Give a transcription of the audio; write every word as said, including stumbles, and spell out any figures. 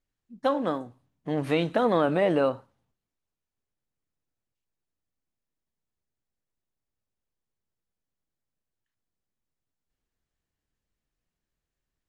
Então não. Não vem então não, é melhor.